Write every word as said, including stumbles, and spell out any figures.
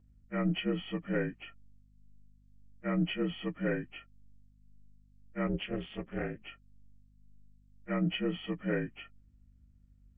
anticipate, anticipate, anticipate, anticipate.